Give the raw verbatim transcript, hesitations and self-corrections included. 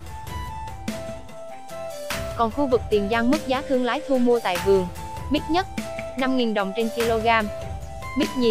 Còn khu vực Tiền Giang mức giá thương lái thu mua tại vườn: mít nhất năm nghìn đồng trên kg, mít nhì